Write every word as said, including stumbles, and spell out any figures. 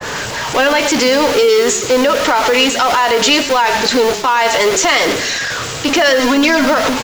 What I like to do is, in note properties, I'll add a G flag between five and ten. Because when you're